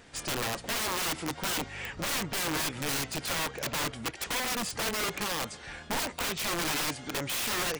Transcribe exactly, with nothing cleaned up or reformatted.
Still out, all the way from the Queen. We've been with me to talk about Victorian stereo cards. I'm not quite sure what it is, but I'm sure